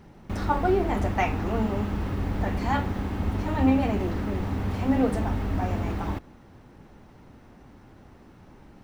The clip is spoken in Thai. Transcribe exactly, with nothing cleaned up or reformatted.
ทอมก็ยืนยันจะแต่งนะมึงแต่แค่แค่มันไม่มีอะไรดีขึ้นแค่ไม่รู้จะแบบไปยังไงต่อ